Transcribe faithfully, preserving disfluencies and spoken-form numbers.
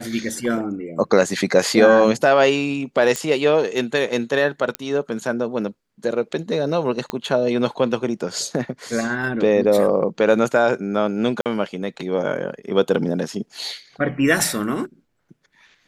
clasificación, digamos. O clasificación. Claro. Estaba ahí, parecía, yo entré, entré al partido pensando, bueno, de repente ganó porque he escuchado ahí unos cuantos gritos. Claro, pero, pero no estaba, no, nunca me imaginé que iba, iba a terminar así. Partidazo, ¿no?